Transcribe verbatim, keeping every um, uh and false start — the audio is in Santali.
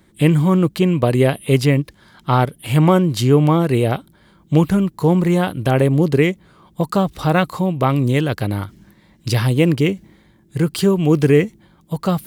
ᱮᱱᱦᱚᱸ ᱱᱩᱠᱤᱱ ᱵᱟᱨᱭᱟ ᱮᱡᱮᱱᱴ ᱟᱨ ᱦᱮᱢᱟᱱᱡᱤᱳᱢᱟ ᱨᱮᱭᱟᱜ ᱢᱩᱴᱷᱟᱹᱱ ᱠᱚᱢ ᱨᱮᱭᱟᱜ ᱫᱟᱲᱮ ᱢᱩᱫᱽᱨᱮ ᱚᱠᱟ ᱯᱷᱟᱨᱟᱠ ᱦᱚᱸ ᱵᱟᱝ ᱧᱮᱞ ᱟᱠᱟᱱᱟ ᱾ ᱡᱟᱦᱟᱭᱮᱱ ᱜᱮ, ᱨᱩᱠᱷᱤᱭᱟᱹᱣ ᱢᱩᱫᱽᱨᱮ ᱚᱠᱟ